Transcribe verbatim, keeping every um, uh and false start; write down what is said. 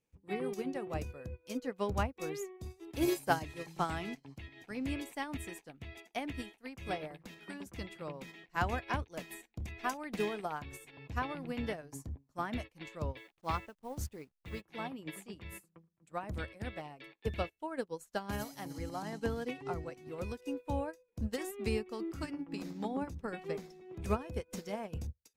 rear window wiper, interval wipers. Inside you'll find premium sound system, M P three player, cruise control, power outlets, power door locks, power windows, climate control, cloth upholstery, reclining seats, driver airbag. If affordable style and reliability are what you're looking for, this vehicle couldn't be more perfect. Drive it today.